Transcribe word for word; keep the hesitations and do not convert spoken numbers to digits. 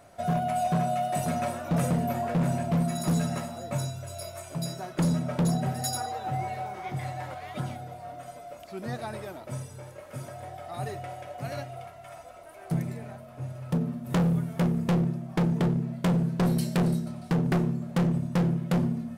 സുനിയെ കാണിക്കാനാ ആടി